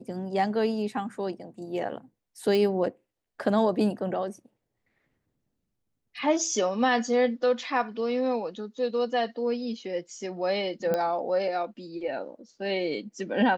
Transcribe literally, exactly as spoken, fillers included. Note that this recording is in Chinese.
已经严格意义上说已经毕业了，所以我可能我比你更着急。还行吧，其实都差不多，因为我就最多再多一学期，我也就要我也要毕业了，所以基本上